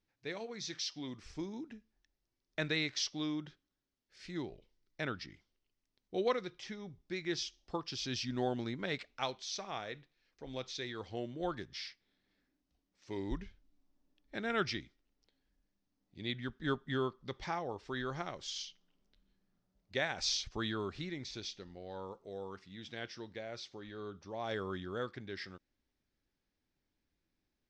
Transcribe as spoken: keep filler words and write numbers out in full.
They always exclude food, and they exclude fuel, energy. Well, what are the two biggest purchases you normally make outside from, let's say, your home mortgage? Food and energy. You need your, your, your, the power for your house. Gas for your heating system, or, or if you use natural gas for your dryer or your air conditioner.